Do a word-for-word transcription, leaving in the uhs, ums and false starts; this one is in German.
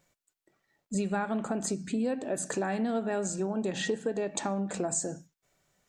Sie waren konzipiert als kleinere Version der Schiffe der Town-Klasse.